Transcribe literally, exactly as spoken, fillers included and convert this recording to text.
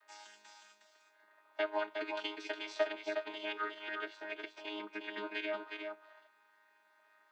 Everyone for the King seventy-seven here from the Android here, this is the team, video, video, video.